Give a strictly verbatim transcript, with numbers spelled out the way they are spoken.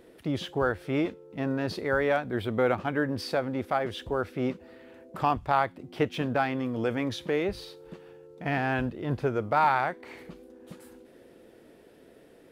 fifty square feet in this area. There's about one hundred seventy-five square feet compact kitchen, dining, living space. And into the back,